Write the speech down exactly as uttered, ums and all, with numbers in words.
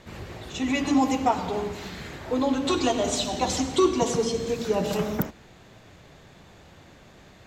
Je lui ai demandé pardon au nom de toute la nation, car c'est toute la société qui a failli.